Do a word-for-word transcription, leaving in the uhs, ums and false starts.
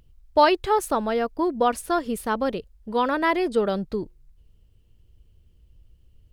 ପଇଠ ସମୟକୁ ବର୍ଷ ହିସାବରେ ଗଣନାରେ ଯୋଡ଼ନ୍ତୁ ।